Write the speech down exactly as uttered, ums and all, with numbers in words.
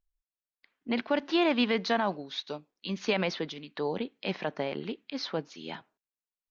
Nel quartiere vive Gian Augusto, insieme ai suoi genitori e fratelli e sua zia.